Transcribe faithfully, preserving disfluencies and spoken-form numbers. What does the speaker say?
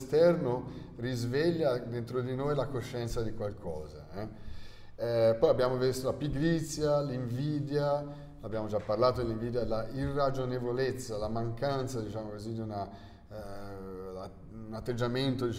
esterno risveglia dentro di noi la coscienza di qualcosa. Eh? Eh, poi abbiamo visto la pigrizia, l'invidia, abbiamo già parlato dell'invidia, la irragionevolezza, la mancanza, diciamo così, di una, eh, un atteggiamento, diciamo,